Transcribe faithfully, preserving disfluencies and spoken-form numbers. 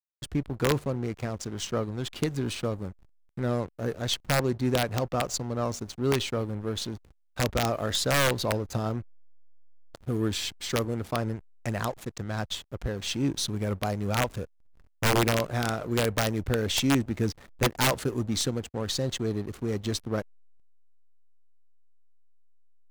people GoFundMe accounts that are struggling. There's kids that are struggling. You know, I, I should probably do that and help out someone else that's really struggling versus help out ourselves all the time who are sh- struggling to find an, an outfit to match a pair of shoes. So we got to buy a new outfit. Or we don't have, we got to buy a new pair of shoes because that outfit would be so much more accentuated if we had just the right